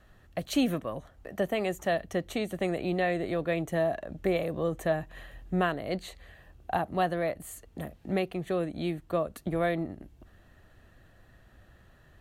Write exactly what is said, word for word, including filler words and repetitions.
achievable. The thing is to, to choose the thing that you know that you're going to be able to manage, uh, whether it's you know, making sure that you've got your own